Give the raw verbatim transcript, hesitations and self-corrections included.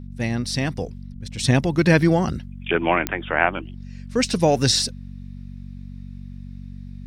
Van Sample. Mister Sample, good to have you on. Good morning. Thanks for having me. First of all, this